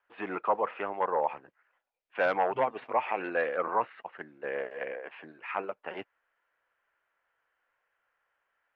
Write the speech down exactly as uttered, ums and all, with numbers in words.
اللي كبر فيها مرة واحدة. فموضوع بصراحة ال الرصة في ال في الحلة بتاعت